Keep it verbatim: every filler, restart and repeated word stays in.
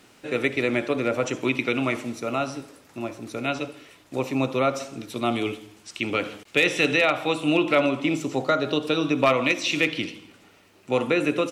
că vechile metode de a face politică nu mai funcționează, nu mai funcționează, vor fi măturați de tsunamiul schimbării. P S D a fost mult prea mult timp sufocat de tot felul de baroneți și vechili. Vorbesc de toți